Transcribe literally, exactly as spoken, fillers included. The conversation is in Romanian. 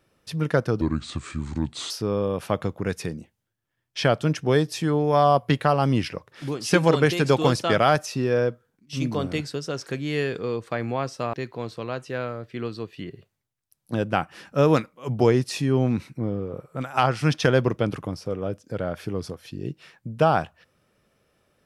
Posibil ca Teodoric să fi vrut să facă curățenie. Și atunci Boețiu a picat la mijloc. Bun, se vorbește de o conspirație. Ăsta, și în contextul ăsta scrie uh, faimoasa de consolația filozofiei. Da. Bun, Boețiu a ajuns celebru pentru consolarea filozofiei, dar